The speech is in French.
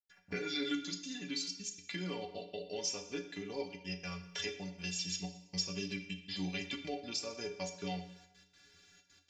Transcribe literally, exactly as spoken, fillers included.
Ben, Le le souci, le souci, c'est que on, on- on savait que l'or il est un très bon investissement. On savait depuis toujours et tout le monde le savait parce qu'on